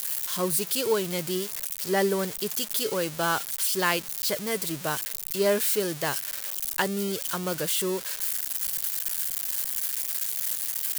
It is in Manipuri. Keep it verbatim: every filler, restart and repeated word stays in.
ꯍꯧꯖꯤꯛꯀꯤ ꯑꯣꯏꯅꯗꯤ ꯂꯂꯣꯟ ꯏꯇꯤꯛꯀꯤ ꯑꯣꯏꯕ ꯐ꯭ꯂꯥꯏꯠ ꯆꯠꯅꯗ꯭ꯔꯤꯕ ꯑꯦꯔꯐꯤꯜꯗ ꯑꯅꯤ ꯑꯃꯒꯁꯨ